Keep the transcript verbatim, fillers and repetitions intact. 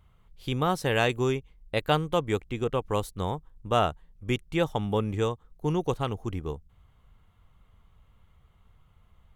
সীমা চেৰাই গৈ একান্ত ব্যক্তিগত প্ৰশ্ন বা বিত্তীয় সম্বন্ধীয় কোনো কথা নুসুধিব।